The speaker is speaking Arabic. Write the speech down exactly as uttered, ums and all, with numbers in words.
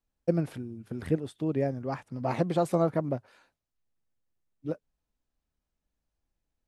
دايما في ال- في الخيل اسطوري يعني، لوحده ما بحبش اصلا اركب بقى. لا